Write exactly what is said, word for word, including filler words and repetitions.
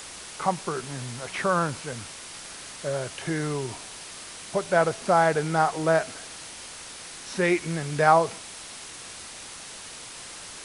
comfort and assurance, and uh, to put that aside and not let Satan and doubt